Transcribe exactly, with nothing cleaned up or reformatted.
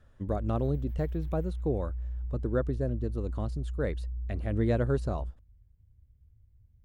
and brought not only detectives by the score, but the representatives of the Constant Scrapes and Henrietta herself.